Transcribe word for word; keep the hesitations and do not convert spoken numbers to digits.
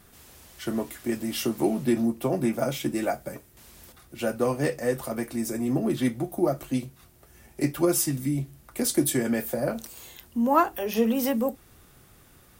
Je m'occupais des chevaux, des moutons, des vaches et des lapins. J'adorais être avec les animaux et j'ai beaucoup appris. Et toi, Sylvie, qu'est-ce que tu aimais faire? Moi, je lisais beaucoup.